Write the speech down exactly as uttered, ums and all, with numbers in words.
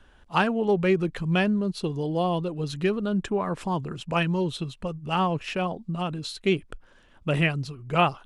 I will obey the commandments of the law that was given unto our fathers by Moses, but thou shalt not escape the hands of God.